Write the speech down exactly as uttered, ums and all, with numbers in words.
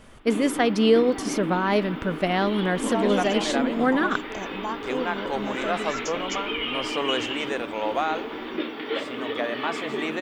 Is this ideal to survive and prevail in our civilization or not? Que una comunidad autónoma no solo es líder global, sino que además es líder